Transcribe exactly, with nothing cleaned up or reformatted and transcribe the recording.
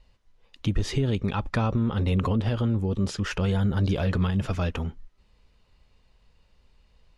Die bisherigen Abgaben an den Grundherren wurden zu Steuern an die allgemeine Verwaltung.